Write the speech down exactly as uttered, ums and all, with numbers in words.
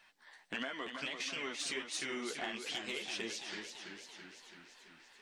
Remember, connection with C O two and pH is